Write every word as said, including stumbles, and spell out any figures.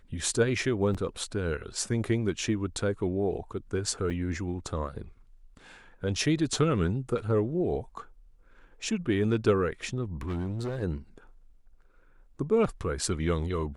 Eustacia went upstairs, thinking that she would take a walk at this her usual time, and she determined that her walk should be in the direction of Bloom's End, the birthplace of young Job